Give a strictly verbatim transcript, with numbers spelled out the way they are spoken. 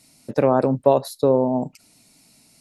trovare un posto